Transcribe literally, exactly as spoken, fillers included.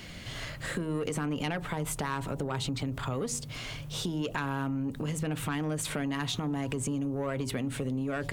who is on the enterprise staff of the Washington Post. He um, has been a finalist for a National Magazine Award. He's written for the New Yorker,